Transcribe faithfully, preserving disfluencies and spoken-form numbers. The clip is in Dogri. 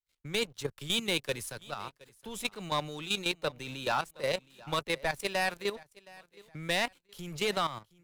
मैं यकीन नहीं करी सकदा तुस एक मामूली नेही तब्दीली आस्तै मते पैसे लै रदे हो। मैं खिंजे दा